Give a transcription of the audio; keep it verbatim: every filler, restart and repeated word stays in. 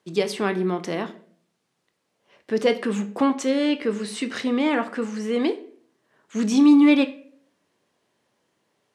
obligation alimentaire. Peut-être que vous comptez, que vous supprimez alors que vous aimez. Vous diminuez les...